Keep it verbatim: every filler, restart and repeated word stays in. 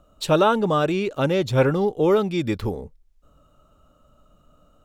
છલાંગ મારી અને ઝરણું ઓળંગી દીધું.